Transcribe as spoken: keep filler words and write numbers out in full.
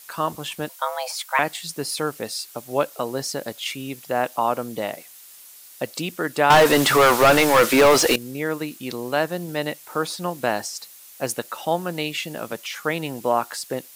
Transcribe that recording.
accomplishment only scratches the surface of what Alyssa achieved that autumn day. A deeper dive into her running reveals a nearly eleven minute personal best as the culmination of a training block spent